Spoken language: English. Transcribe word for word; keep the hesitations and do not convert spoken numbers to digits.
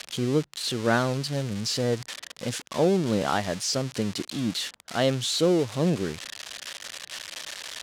He looked around him and said, "If only I had something to eat. I am so hungry."